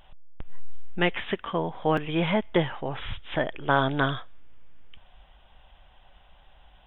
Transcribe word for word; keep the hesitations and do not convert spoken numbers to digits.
Mexico holihead de host Svetlana.